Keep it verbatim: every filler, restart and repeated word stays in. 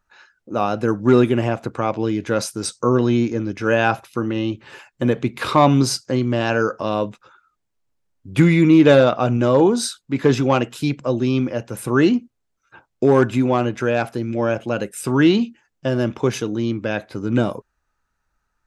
Uh, they're really going to have to probably address this early in the draft for me. And it becomes a matter of, do you need a, a nose because you want to keep Alim at the three? Or do you want to draft a more athletic three and then push Alim back to the nose?